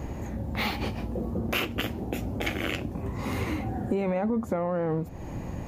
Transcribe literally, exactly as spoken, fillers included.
Yeah, man, I cook some ribs.